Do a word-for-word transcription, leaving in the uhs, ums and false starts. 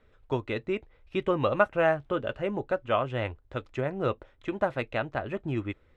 Cô kể tiếp, khi tôi mở mắt ra, tôi đã thấy một cách rõ ràng, thật choáng ngợp, chúng ta phải cảm tạ rất nhiều việc.